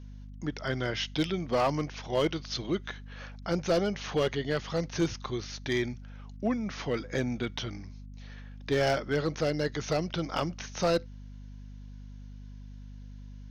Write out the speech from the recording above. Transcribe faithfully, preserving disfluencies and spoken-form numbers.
mit einer stillen, warmen Freude zurück an seinen Vorgänger Franziskus, den Unvollendeten, der während seiner gesamten Amtszeit